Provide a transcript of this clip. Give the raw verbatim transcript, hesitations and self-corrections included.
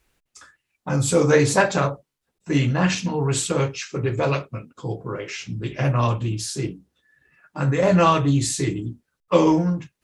And so they set up the National Research for Development Corporation, the N R D C. And the N R D C owned